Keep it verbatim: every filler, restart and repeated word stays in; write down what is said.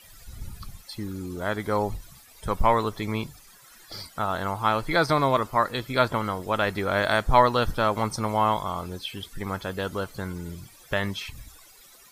to I had to go to a powerlifting meet uh, in Ohio. If you guys don't know what a power, if you guys don't know what I do, I, I powerlift uh, once in a while. Um, it's just pretty much I deadlift and bench